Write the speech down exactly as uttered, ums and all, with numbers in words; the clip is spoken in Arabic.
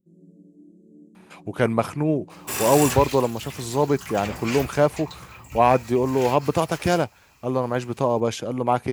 وكان مخنوق. واول برضه لما شاف الضابط يعني كلهم خافوا، وقعد يقول له هات بطاقتك يالا. قال له انا معيش بطاقه يا باشا. قال له معاك